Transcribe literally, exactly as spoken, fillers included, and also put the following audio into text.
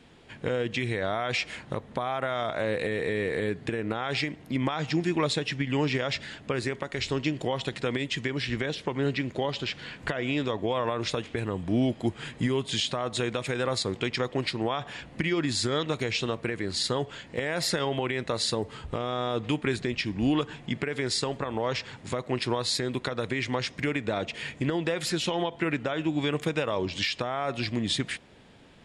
de reais para é, é, drenagem e mais de um vírgula sete bilhões de reais, por exemplo, a questão de encosta, que também tivemos diversos problemas de encostas caindo agora lá no estado de Pernambuco e outros estados aí da federação. Então a gente vai continuar priorizando a questão da prevenção. Essa é uma orientação ah, do presidente Lula, e prevenção para nós vai continuar sendo cada vez mais prioridade. E não deve ser só uma prioridade do governo federal, os estados, os municípios